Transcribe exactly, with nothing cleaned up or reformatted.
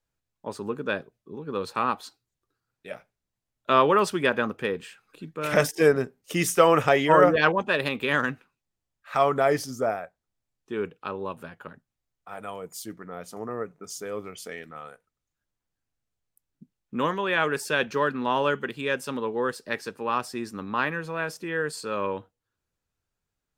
Also, look at that. Look at those hops. Yeah. Uh, what else we got down the page? Keep uh... Keston Keystone Hira. Oh, yeah, I want that Hank Aaron. How nice is that? Dude, I love that card. I know, it's super nice. I wonder what the sales are saying on it. Normally, I would have said Jordan Lawler, but he had some of the worst exit velocities in the minors last year, so